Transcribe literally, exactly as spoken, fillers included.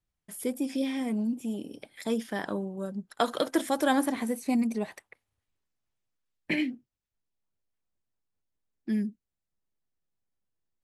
حسيتي فيها ان انتي خايفة او أك- اكتر فترة مثلا حسيتي فيها ان انتي لوحدك؟ امم.